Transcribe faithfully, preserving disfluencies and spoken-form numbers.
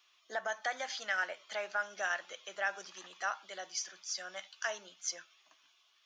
La battaglia finale tra i Vanguard e Drago Divinità della Distruzione ha inizio.